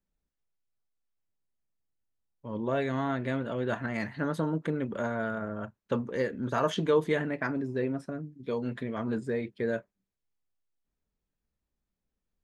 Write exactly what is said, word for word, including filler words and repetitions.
والله يا جماعة جامد أوي ده. احنا يعني احنا مثلا ممكن نبقى، طب إيه، متعرفش الجو فيها هناك عامل ازاي؟ مثلا الجو ممكن يبقى عامل ازاي كده؟